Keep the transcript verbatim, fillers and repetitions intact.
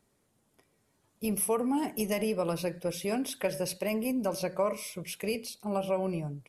Informa i deriva les actuacions que es desprenguin dels acords subscrits en les reunions.